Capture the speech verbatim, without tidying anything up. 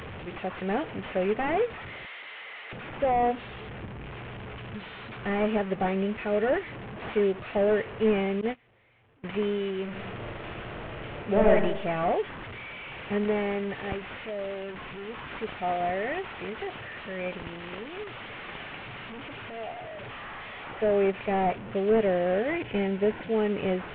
we test them out and show you guys. So I have the binding powder to color in the water decals. And then I chose these two colors. These are pretty. So we've got glitter, and this one is